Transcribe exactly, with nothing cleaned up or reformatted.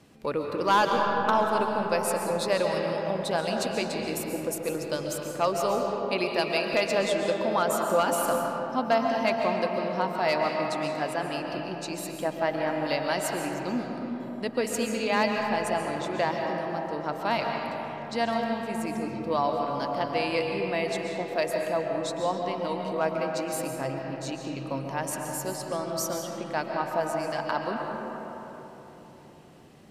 Por outro lado, Álvaro conversa com Jerônimo, onde além de pedir desculpas pelos danos que causou, ele também pede ajuda com a situação. Roberta recorda quando Rafael a pediu em casamento e disse que a faria a mulher mais feliz do mundo. Depois se embriaga e faz a mãe jurar que não matou Rafael. Jerônimo visita o doutor Álvaro na cadeia e o médico confessa que Augusto ordenou que o agredissem para impedir que lhe contasse que seus planos são de ficar com a fazenda a